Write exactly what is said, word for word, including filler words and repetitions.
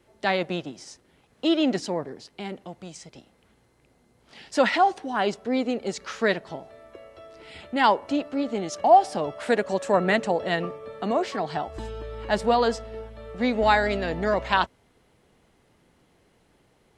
diabetes, eating disorders, and obesity. So health-wise, breathing is critical. Now, deep breathing is also critical to our mental and emotional health, as well as rewiring the neural pathway.